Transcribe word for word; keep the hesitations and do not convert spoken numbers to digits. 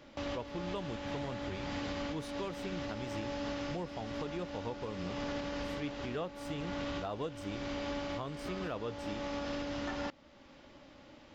প্ৰফুল্ল মুখ্যমন্ত্ৰী পুষ্কৰ সিং ধামীজী, মোৰ সংসদীয় সহকৰ্মী শ্ৰী তীৰথ সিং ৰাৱতজী, ধন সিং ৰাৱতজী,